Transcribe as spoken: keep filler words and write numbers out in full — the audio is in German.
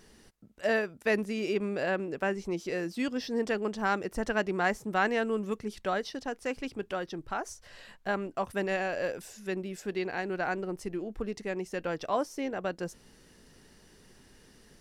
äh, wenn sie eben, ähm, weiß ich nicht, äh, syrischen Hintergrund haben et cetera. Die meisten waren ja nun wirklich Deutsche tatsächlich mit deutschem Pass, ähm, auch wenn er, äh, wenn die für den einen oder anderen C D U-Politiker nicht sehr deutsch aussehen, aber das